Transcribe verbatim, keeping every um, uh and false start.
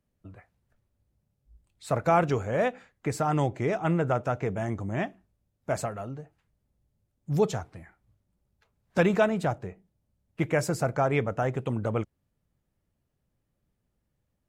سرکار جو ہے کسانوں کے ان داتا کے بینک میں پیسہ ڈال دے. وہ چاہتے ہیں, طریقہ نہیں چاہتے کہ کیسے سرکار یہ بتائے کہ تم ڈبل